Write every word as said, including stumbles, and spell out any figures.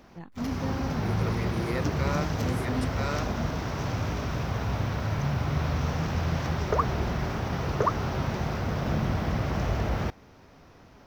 Nggak ada. Intermediate kah? Advance kah?